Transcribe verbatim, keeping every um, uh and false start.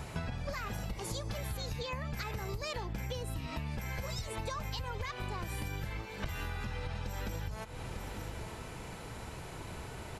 Flash, as you can see here, I'm a little busy. Please don't interrupt us.